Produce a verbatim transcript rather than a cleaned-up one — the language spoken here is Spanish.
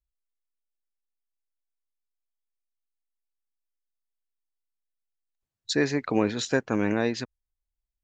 Sí, sí, como dice usted, también ahí se